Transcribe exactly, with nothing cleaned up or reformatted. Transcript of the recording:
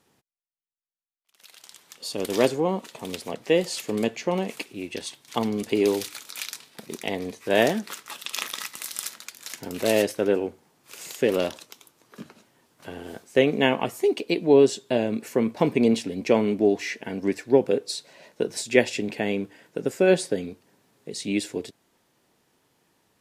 So the reservoir comes like this from Medtronic. You just unpeel at the end there, and there's the little filler uh, thing. Now I think it was um, from Pumping Insulin, John Walsh and Ruth Roberts, that the suggestion came that the first thing it's used for to